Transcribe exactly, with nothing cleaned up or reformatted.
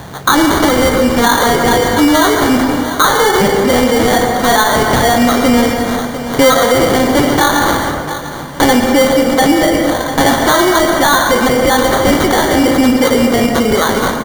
unpleasant that I'm wanting. I don't listen to that, but I, I'm not going to do all this and think that. And I'm still suspended. And I find myself that maybe I'm just thinking that I'm listening to inventing life.